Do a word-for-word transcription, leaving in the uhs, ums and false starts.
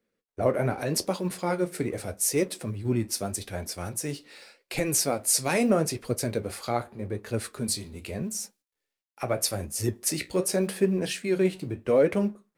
Laut einer Allensbach-Umfrage für die F A Z vom Juli zweitausenddreiundzwanzig kennen zwar zweiundneunzig Prozent der Befragten den Begriff Künstliche Intelligenz, aber zweiundsiebzig Prozent finden es schwierig, die Bedeutung